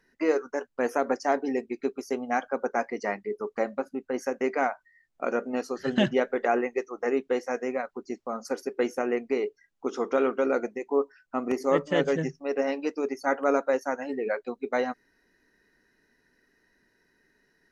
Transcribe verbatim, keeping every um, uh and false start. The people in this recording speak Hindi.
और उधर पैसा बचा भी लेंगे, क्योंकि सेमिनार का बता के जाएंगे तो कैंपस भी पैसा देगा, और अपने सोशल मीडिया पे डालेंगे तो उधर भी पैसा देगा, कुछ स्पॉन्सर से पैसा लेंगे, कुछ होटल होटल अगर देखो हम रिसोर्ट अच्छा में अगर अच्छा। जिसमें रहेंगे तो रिसोर्ट वाला पैसा नहीं लेगा, क्योंकि भाई हम